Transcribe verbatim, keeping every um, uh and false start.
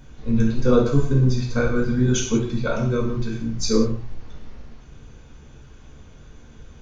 In der Literatur finden sich teilweise widersprüchliche Angaben und Definitionen.